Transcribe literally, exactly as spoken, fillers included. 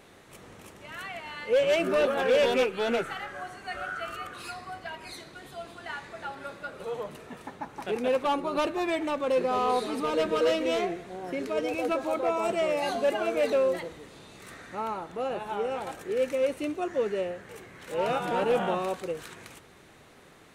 एक bonus bonus फिर मेरे को हमको घर पे बैठना पड़ेगा, ऑफिस वाले बोलेंगे शिल्पा जी की सब फोटो आ रहे हैं, आप घर पे बैठो। हाँ बस ये ये क्या ये सिंपल पोज है। अरे बाप रे।